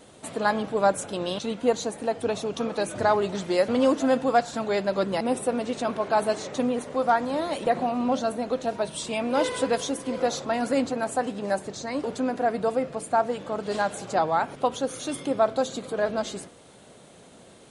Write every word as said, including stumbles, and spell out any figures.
stylami pływackimi, czyli pierwsze style, które się uczymy, to jest crawl i grzbiet. My nie uczymy pływać w ciągu jednego dnia. My chcemy dzieciom pokazać, czym jest pływanie, jaką można z niego czerpać przyjemność. Przede wszystkim też mają zajęcia na sali gimnastycznej. Uczymy prawidłowej postawy i koordynacji ciała poprzez wszystkie wartości, które wnosi